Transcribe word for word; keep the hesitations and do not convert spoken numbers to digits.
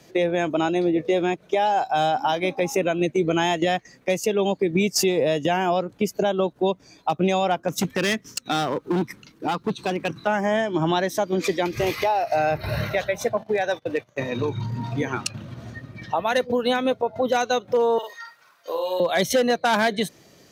जुटे हुए हैं, बनाने में जुटे हुए हैं। क्या आगे कैसे रणनीति बनाया जाए, कैसे लोगों के बीच जाएं और किस तरह लोग को अपनी ओर आकर्षित करें। उन कुछ कार्यकर्ता हैं हमारे साथ, उनसे जानते हैं क्या आ, क्या कैसे पप्पू यादव को देखते हैं लोग यहाँ। हमारे पूर्णिया में पप्पू यादव तो ऐसे नेता है जिस